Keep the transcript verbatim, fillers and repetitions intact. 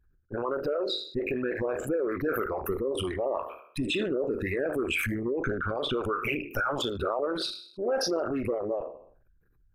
And when it does, it can make life very difficult for those we love. Did you know that the average funeral can cost over eight thousand dollars? Let's not leave our loved